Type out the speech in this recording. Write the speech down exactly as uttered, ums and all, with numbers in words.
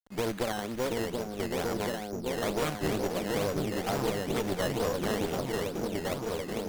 del grande del grande del grande